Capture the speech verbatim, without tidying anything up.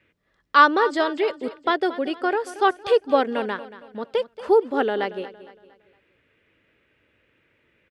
ଆମାଜନରେ ଉତ୍ପାଦଗୁଡ଼ିକର ସଠିକ୍ ବର୍ଣ୍ଣନା ମୋତେ ଖୁବ୍ ଭଲ ଲାଗେ।